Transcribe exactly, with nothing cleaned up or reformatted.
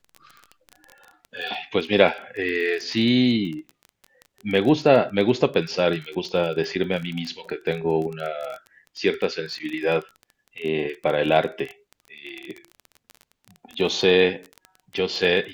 Pues mira, eh, sí, me gusta, me gusta pensar y me gusta decirme a mí mismo que tengo una cierta sensibilidad eh, para el arte. Eh, yo sé, yo sé